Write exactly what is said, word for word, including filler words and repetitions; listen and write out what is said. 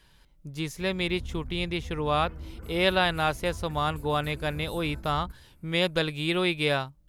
जिसलै मेरी छुट्टियें दी शुरुआत एयरलाइन आसेआ समान गोआने कन्नै होई तां में दलगीर होई गेआ।